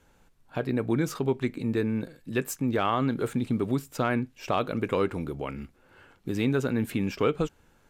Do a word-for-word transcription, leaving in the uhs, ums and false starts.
hat in der Bundesrepublik in den letzten Jahren im öffentlichen Bewusstsein stark an Bedeutung gewonnen. Wir sehen das an den vielen Stolpersteinen.